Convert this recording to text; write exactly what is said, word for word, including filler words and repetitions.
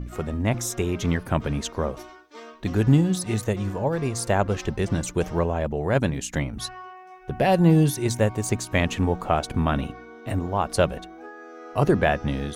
for the next stage in your company's growth. The good news is that you've already established a business with reliable revenue streams. The bad news is that this expansion will cost money, and lots of it. Other bad news